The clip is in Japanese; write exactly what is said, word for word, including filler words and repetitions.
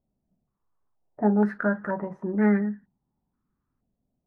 楽しかったですね。